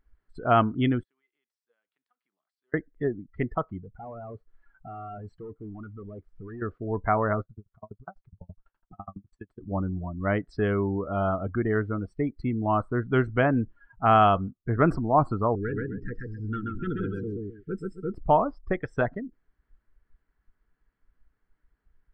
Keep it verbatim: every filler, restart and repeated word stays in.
Um, you know, Kentucky, the powerhouse, uh, historically one of the like three or four powerhouses of college basketball, um, sits at one and one, right? So uh, a good Arizona State team lost. There's there's been um, there's been some losses already. Let's, let's, let's pause, take a second.